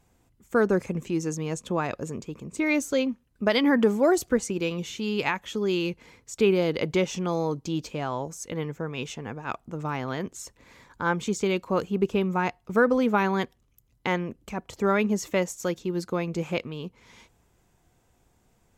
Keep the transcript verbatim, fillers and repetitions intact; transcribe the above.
further confuses me as to why it wasn't taken seriously. But in her divorce proceeding, she actually stated additional details and information about the violence. Um, she stated, quote, "He became vi- verbally violent and kept throwing his fists like he was going to hit me.